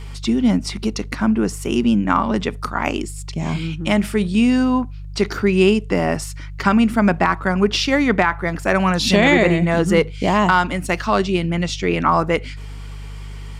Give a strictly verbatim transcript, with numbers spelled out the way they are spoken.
students who get to come to a saving knowledge of Christ. Yeah. Mm-hmm. And for you to create this coming from a background, which share your background, because I don't want to assume sure. everybody knows it, yeah. um, in psychology and ministry and all of it.